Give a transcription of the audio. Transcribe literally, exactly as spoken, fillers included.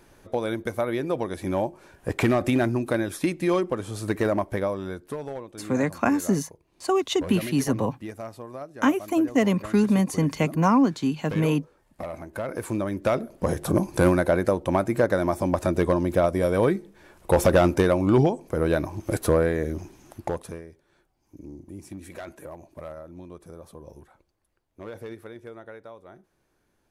Poder empezar viendo, porque si no, es que no atinas nunca en el sitio y por eso se te queda más pegado el electrodo. For their classes, so it should be feasible. I think that improvements in technology have made. Para arrancar es fundamental, pues esto, ¿no? Tener una careta automática que además son bastante económicas a día de hoy, cosa que antes era un lujo, pero ya no. Esto es un coste insignificante, vamos, para el mundo este de la soldadura. No voy a hacer diferencia de una careta a otra, ¿eh?